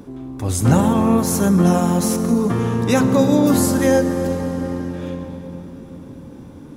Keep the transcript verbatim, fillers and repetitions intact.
Poznal jsem lásku, jakou svět